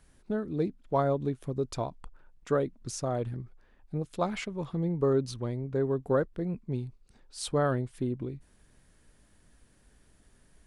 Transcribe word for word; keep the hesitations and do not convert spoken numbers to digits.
leaped wildly for the top, Drake beside him. In the flash of a hummingbird's wing, they were gripping me, swearing feebly.